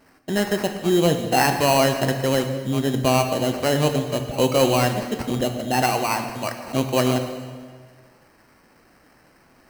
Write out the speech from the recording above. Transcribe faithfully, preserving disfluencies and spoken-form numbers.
And there's just a few like bad brawlers that are still like new to the buff, but I was really hoping for Poco one just to clean up the meta a lot more. No for you.